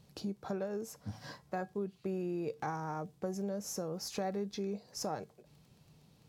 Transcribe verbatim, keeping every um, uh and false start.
key pillars. Mm-hmm. That would be uh, business, so strategy. So